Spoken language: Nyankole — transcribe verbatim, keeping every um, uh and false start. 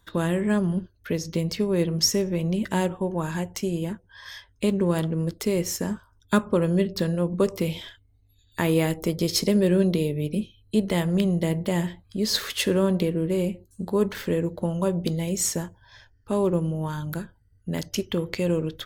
kutwariramu purezidenti Yoweri Museveni ariho rwahatiya, Edward Muteesa, Apollo Milton Obote ayategekire emirundi ebiri, Idi Amin Dada, Yusuf Kironde-Rure, Godfrey Rukongwa Binaisa, Paulo Muwanga na Tito Okello Lutwa.